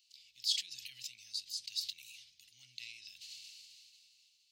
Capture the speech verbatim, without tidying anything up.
It's true that everything has its destiny, but one day that...